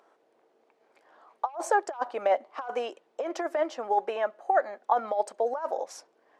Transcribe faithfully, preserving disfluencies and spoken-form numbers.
Also document how the intervention will be important on multiple levels.